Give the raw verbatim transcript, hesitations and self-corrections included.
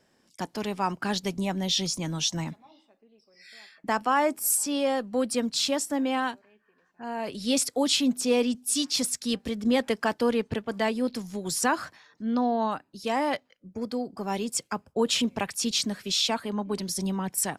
которые вам в каждодневной жизни нужны. Давайте будем честными. Есть очень теоретические предметы, которые преподают в вузах, но я буду говорить об очень практичных вещах, и мы будем заниматься